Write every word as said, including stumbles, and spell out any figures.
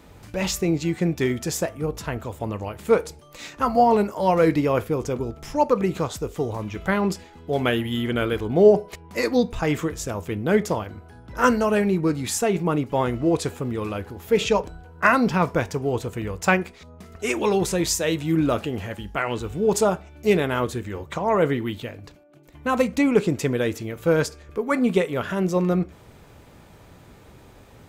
best things you can do to set your tank off on the right foot. And while an R O D I filter will probably cost the full one hundred pounds, or maybe even a little more, it will pay for itself in no time. And not only will you save money buying water from your local fish shop and have better water for your tank, it will also save you lugging heavy barrels of water in and out of your car every weekend. Now they do look intimidating at first, but when you get your hands on them,